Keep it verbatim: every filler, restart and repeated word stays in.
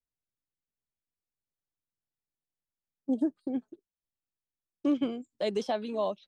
Uhum. Aí deixava em off.